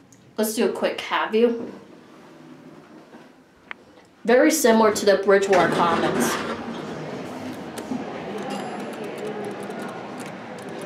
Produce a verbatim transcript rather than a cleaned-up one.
Let's do a quick cat view. Very similar to the Bridgewater Commons.